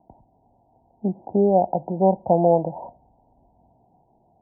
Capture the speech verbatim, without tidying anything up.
икеа обзор комодов.